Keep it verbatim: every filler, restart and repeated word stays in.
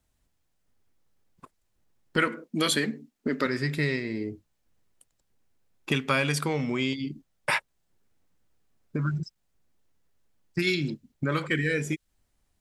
Pero no sé, me parece que, que el pádel es como muy... Sí, no lo quería decir.